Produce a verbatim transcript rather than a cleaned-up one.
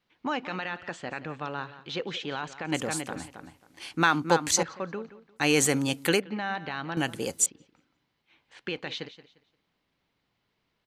Moje kamarádka se radovala, že už jí láska nedostane. Mám po přechodu a je ze mě klidná dáma nad věcí. V šedesát